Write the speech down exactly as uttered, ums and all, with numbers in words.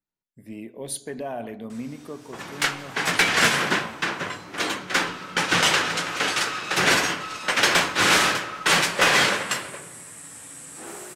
The Ospedale Domenico Cotugno Hospital.